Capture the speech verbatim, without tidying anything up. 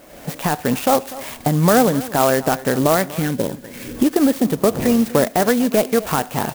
Catherine Schultz, and Merlin scholar Doctor Laura Campbell. You can listen to Book Dreams wherever you get your podcasts.